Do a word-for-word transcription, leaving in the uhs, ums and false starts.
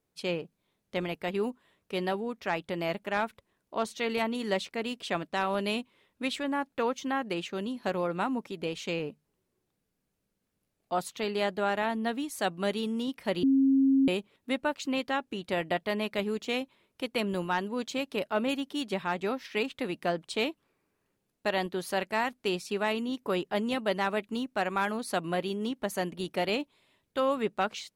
છે. તેમણે કહ્યું કે નવું ટ્રાઇટન એરક્રાફ્ટ ઓસ્ટ્રેલિયાની લશ્કરી ક્ષમતાઓને વિશ્વના ટોચના દેશોની હરોળમાં મૂકી દેશે. ઓસ્ટ્રેલિયા દ્વારા નવી સબમરીનની ખરીદી વિપક્ષ નેતા પીટર ડટને કહ્યું છે કે તેમનું માનવું છે કે અમેરિકી જહાજો શ્રેષ્ઠ વિકલ્પ છે, પરંતુ સરકાર તે સિવાયની કોઈ અન્ય બનાવટની પરમાણુ સબમરીનની પસંદગી કરે તો વિપક્ષ